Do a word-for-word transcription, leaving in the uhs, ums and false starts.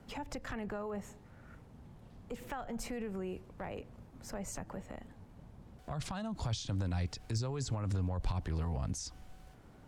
You have to kind of go with, it felt intuitively right, so I stuck with it. Our final question of the night is always one of the more popular ones.